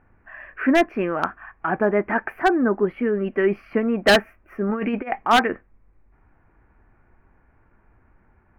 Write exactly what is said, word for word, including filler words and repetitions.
船賃は後でたくさんのご祝儀と一緒に出すつもりである。